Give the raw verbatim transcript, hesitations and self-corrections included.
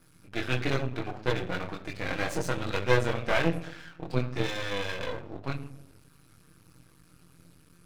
غير كده كنت مغترب. انا كنت ك- انا اساسا من الغردقه زي ما انت عارف، وكنت وكنت